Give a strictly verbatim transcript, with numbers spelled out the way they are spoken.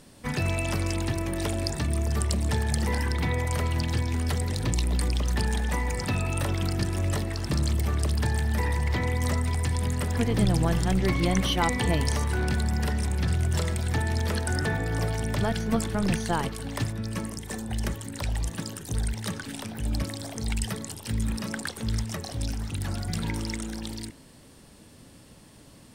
Put it in a one hundred yen shop case. Let's look from the side.